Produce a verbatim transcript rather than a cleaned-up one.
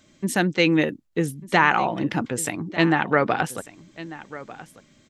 something that is that all encompassing and that robust. And that robust.